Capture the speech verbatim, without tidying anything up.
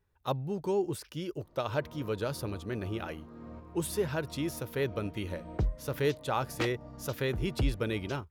ابو کو اس کی اکتاہٹ کی وجہ سمجھ میں نہیں آئی۔ اس سے ہر چیز سفید بنتی ہے، سفید چاک سے سفید ہی چیز بنے گی نا؟